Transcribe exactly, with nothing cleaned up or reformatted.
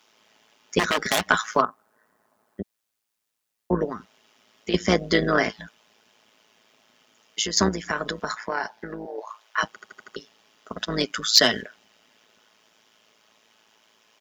des regrets parfois, au loin, des fêtes de Noël. Je sens des fardeaux parfois lourds à porter quand on est tout seul.